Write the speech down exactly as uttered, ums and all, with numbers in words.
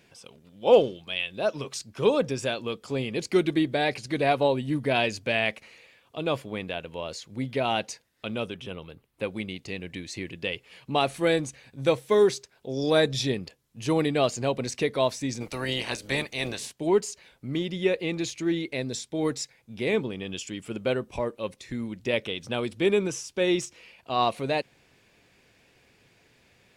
I said, whoa, man, that looks good. Does that look clean? It's good to be back. It's good to have all of you guys back. Enough wind out of us. We got another gentleman that we need to introduce here today. My friends, the first legend joining us and helping us kick off season three has been in the sports media industry and the sports gambling industry for the better part of two decades. Now, he's been in the space uh, for that